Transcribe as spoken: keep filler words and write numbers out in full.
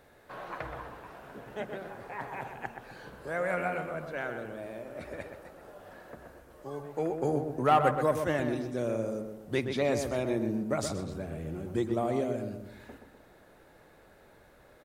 Yeah, we have a lot of fun traveling, man. oh, oh, oh, Robert Goffin, he's the big jazz fan in Brussels there, you know, big lawyer. And